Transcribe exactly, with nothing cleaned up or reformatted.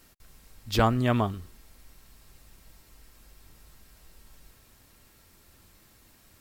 Can Yaman